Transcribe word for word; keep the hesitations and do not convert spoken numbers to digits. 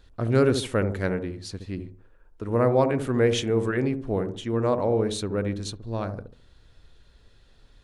"I've noticed, friend Kennedy," said he, "that when I want information over any point, you are not always so ready to supply it."